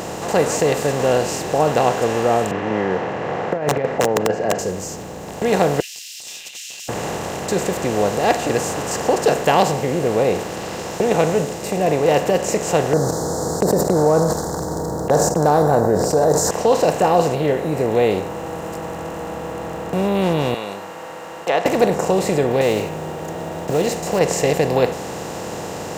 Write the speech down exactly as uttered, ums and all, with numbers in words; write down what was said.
Play it safe and uh, spawn the Huck around here. Try and get all of this essence. three hundred, two fifty-one. Actually, that's, it's close to a thousand here either way. three hundred, two ninety-one. Yeah, that's six hundred. two fifty-one. That's nine hundred. So it's close to a thousand here either way. Hmm. Yeah, I think I've been close either way. Do I just play it safe and wait?